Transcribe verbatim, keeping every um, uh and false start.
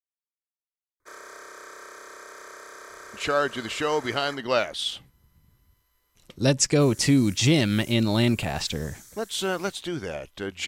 In charge of the show behind the glass. Let's go to Jim in Lancaster. Let's uh, let's do that. Uh,